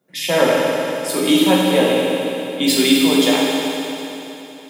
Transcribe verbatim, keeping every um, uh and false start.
Sharon, su hija Kelly y su hijo Jack.